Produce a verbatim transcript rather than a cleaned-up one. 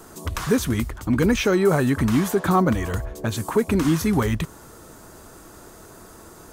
This week, I'm going to show you how you can use the Combinator as a quick and easy way to